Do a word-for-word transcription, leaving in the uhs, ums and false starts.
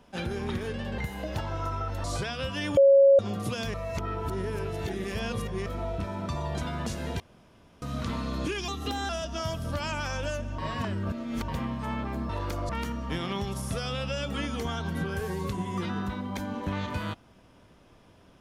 Saturday we play. You gon' fly on Friday. And on Saturday we go out and play.